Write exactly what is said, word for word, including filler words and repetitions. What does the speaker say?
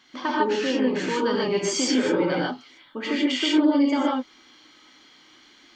它不是你说的那个汽水味的，我是吃过那个叫